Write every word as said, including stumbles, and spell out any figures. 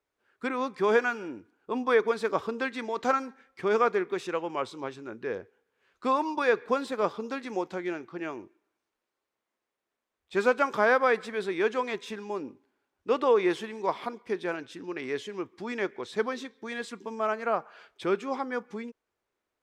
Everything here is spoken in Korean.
그리고 교회는 음부의 권세가 흔들지 못하는 교회가 될 것이라고 말씀하셨는데, 그 음부의 권세가 흔들지 못하기는커녕 제사장 가야바의 집에서 여종의 질문, 너도 예수님과 한 표지하는 질문에 예수님을 부인했고 세 번씩 부인했을 뿐만 아니라 저주하며 부인